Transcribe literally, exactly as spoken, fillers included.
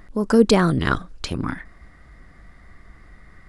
We'll go down now, Tamar.